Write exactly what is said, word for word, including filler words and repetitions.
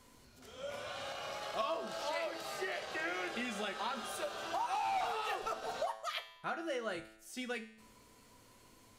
Oh shit! Oh shit, dude! He's like, I'm so. Oh! How do they like see like?